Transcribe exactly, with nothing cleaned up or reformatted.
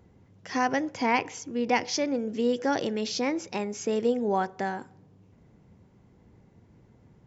carbon tax reduction in vehicle emissions and saving water